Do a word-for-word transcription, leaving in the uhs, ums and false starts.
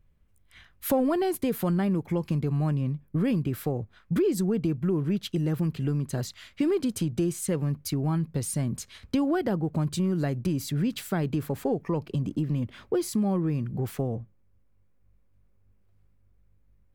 For Wednesday for nine o'clock in the morning, rain dey fall. Breeze wey dey blow reach eleven kilometers. Humidity dey seventy-one percent. The weather go continue like this reach Friday for four o'clock in the evening, where small rain go fall.